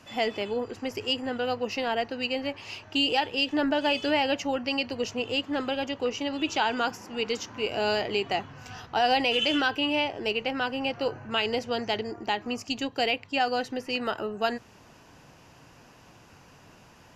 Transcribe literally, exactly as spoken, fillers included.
Health है, वो उसमें से एक नंबर का क्वेश्चन आ रहा है, तो वी कैन से कि यार एक नंबर का ही तो है, अगर छोड़ देंगे तो कुछ नहीं। एक नंबर का जो क्वेश्चन है वो भी चार मार्क्स वेटेज लेता है, और अगर नेगेटिव मार्किंग है नेगेटिव मार्किंग है तो minus one, that that means कि जो करेक्ट किया होगा उसमें से वन